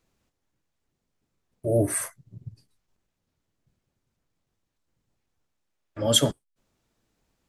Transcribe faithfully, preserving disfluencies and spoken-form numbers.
Uf, hermoso.